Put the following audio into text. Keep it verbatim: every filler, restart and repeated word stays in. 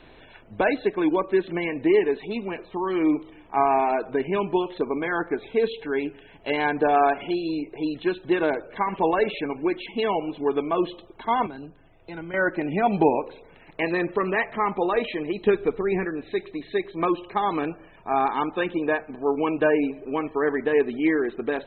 Basically, what this man did is he went through uh, the hymn books of America's history, and uh, he he just did a compilation of which hymns were the most common in American hymn books. And then from that compilation, he took the three hundred sixty-six most common. Uh, I'm thinking that for one day, one for every day of the year is the best